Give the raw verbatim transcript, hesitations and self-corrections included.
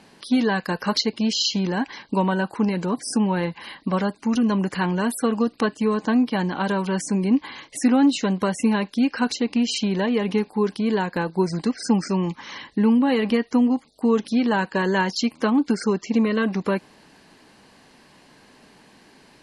Kilaka kaksheki shila gomala khunedop sungwe Bharatpur namdu thangla sorgot patiotang kyan arawra sungin silon shwanpa singha ki kaksheki shila yarge kurki laka gozudup sungsung lungba yarge tungup kurki laka la chik tang tuso thirimela dupa